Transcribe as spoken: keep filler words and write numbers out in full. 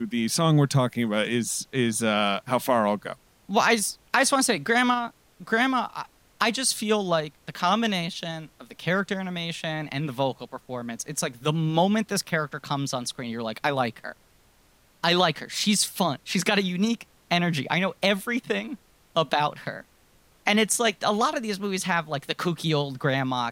The song we're talking about is is uh, How Far I'll Go. Well, I just, I just want to say, Grandma, Grandma, I just feel like the combination of the character animation and the vocal performance, it's like the moment this character comes on screen, you're like, I like her. I like her. She's fun. She's got a unique energy. I know everything about her. And it's like a lot of these movies have like the kooky old grandma